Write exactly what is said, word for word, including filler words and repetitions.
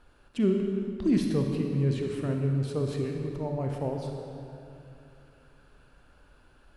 Jude, please still keep me as your friend and associate with all my faults.